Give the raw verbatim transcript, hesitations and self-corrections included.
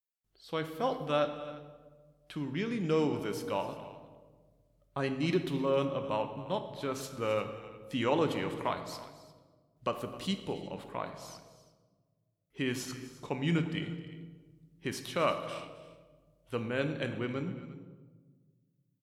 So I felt that to really know this God, I needed to learn about not just the theology of Christ, but the people of Christ, his community, his church, the men and women